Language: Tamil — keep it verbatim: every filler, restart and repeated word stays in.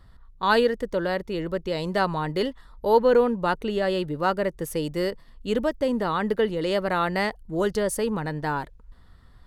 ஆயிரத்து தொள்ளாயிரத்தி எழுபத்தி ஐந்தாம் ஆண்டில், ஓபரோன் பாக்லியாயை விவாகரத்து செய்து, இருபத்தைந்து ஆண்டுகள் இளையவரான வோல்டர்ஸை மணந்தார்.